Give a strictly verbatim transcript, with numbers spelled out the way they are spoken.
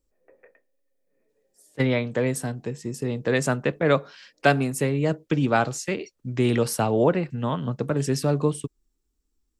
Sería interesante, sí, sería interesante, pero también sería privarse de los sabores, ¿no? ¿No te parece eso algo